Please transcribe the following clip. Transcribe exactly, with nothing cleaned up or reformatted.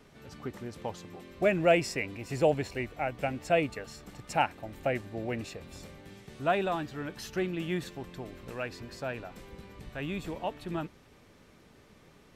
as quickly as possible. When racing, it is obviously advantageous to tack on favourable wind shifts. Ley lines are an extremely useful tool for the racing sailor. They use your optimum